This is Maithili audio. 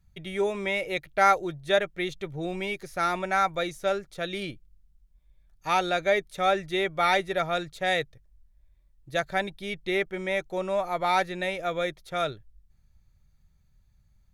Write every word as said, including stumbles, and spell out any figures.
वीडियोमे एकटा उज्जर पृष्ठभूमिक सामना बैसल छलीह आ लगैत छल जे बाजि रहल छथि, जखन कि टेपमे कोनो आवाज नहि अबैत छल।